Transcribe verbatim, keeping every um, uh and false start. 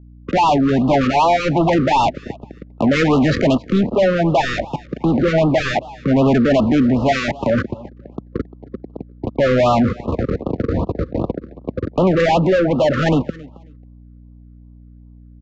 plywood going all the way back. And they were just going to keep going back, keep going back, and it would have been a big disaster. So, um, anyway, I'll deal with that honey